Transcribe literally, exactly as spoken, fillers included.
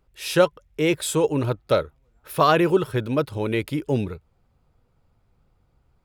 شق ایک سو انہتر فارغ الخدمت ہونے کی عمر